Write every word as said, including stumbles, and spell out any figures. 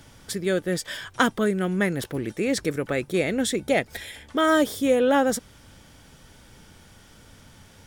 ταξιδιώτες από Ηνωμένες Πολιτείες και Ευρωπαϊκή Ένωση και μάχη Ελλάδας